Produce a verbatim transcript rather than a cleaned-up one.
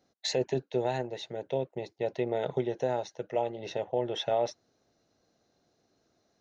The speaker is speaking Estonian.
Seetõttu vähendasime tootmist ja tõime õlitehaste plaanilise hoolduse aast-